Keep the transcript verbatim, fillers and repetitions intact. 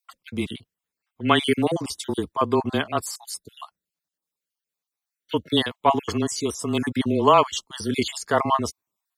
Бери. В моей молодости уже подобное отсутствовало. Тут мне положено сесть на любимую лавочку, извлечь из кармана